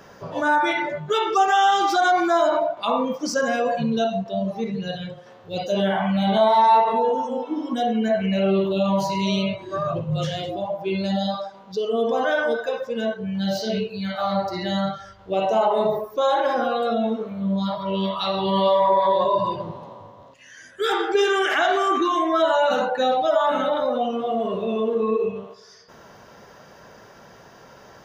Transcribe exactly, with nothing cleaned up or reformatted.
آمين ربنا ظلمنا أنفسنا وإن لم تغفر لنا وترحمنا لنكونن من الخاسرين ربنا فاغفر لنا ذنوبنا وكفر عنا سيئاتنا وتوفنا مع الأبرار رب ارحمهما كما